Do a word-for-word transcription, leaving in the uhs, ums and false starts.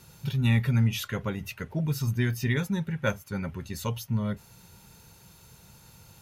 Внутренняя экономическая политика Кубы создает серьезные препятствия на пути собственного